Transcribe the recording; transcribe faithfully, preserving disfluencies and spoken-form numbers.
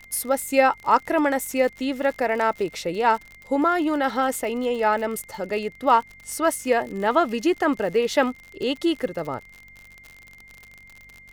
स्वस्य आक्रमणस्य तीव्रकरणापेक्षया हुमायूनः सैन्ययानं स्थगयित्वा स्वस्य नवविजितं प्रदेशम् एकीकृतवान्।